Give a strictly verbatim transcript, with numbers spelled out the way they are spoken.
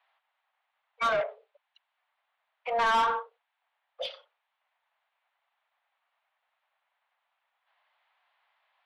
Hm. Genau.